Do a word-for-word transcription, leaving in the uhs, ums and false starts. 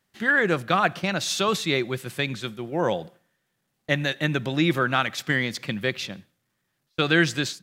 The Spirit of God can't associate with the things of the world and the, and the believer not experience conviction. So there's this